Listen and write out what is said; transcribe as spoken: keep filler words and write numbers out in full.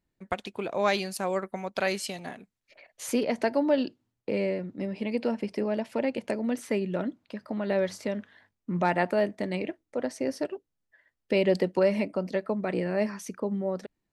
en particular, o hay un sabor como tradicional. Sí, está como el, eh, me imagino que tú has visto igual afuera que está como el Ceilón, que es como la versión barata del té negro, por así decirlo, pero te puedes encontrar con variedades así como